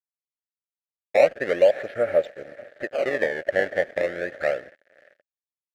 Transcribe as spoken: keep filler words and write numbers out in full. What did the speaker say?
After the loss of her husband, Picciuto turned her family home.